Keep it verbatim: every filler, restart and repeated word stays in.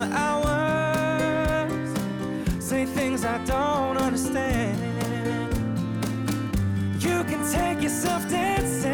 Hours say things I don't understand. You can take yourself dancing.